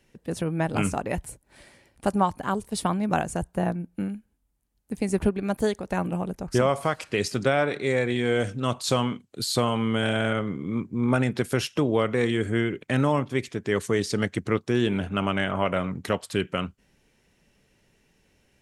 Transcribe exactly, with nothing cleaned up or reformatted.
jag tror mellanstadiet. Mm. För att mat, allt försvann ju bara. Så att mm, det finns ju problematik åt det andra hållet också. Ja, faktiskt. Och där är det ju något som, som eh, man inte förstår. Det är ju hur enormt viktigt det är att få i sig mycket protein när man är, har den kroppstypen.